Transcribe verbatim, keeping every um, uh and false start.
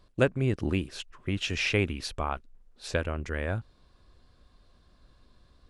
"Let me at least reach a shady spot," said Andrea.